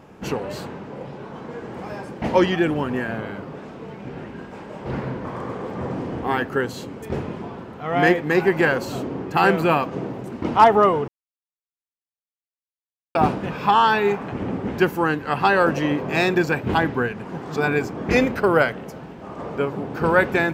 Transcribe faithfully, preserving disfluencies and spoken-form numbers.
Oh, you did one, yeah. yeah. All right, Chris. All right. Make, make a guess. Time's yeah. up. High road. A high different, a high R G and is a hybrid. So that is incorrect. The correct answer